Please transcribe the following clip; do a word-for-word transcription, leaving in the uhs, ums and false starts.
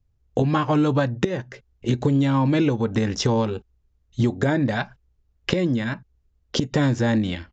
omako lobo adek i kunyango me lobo del col Uganda, Kenya ki Tanzania.